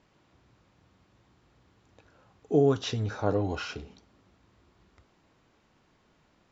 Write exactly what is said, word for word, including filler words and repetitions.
очень хороший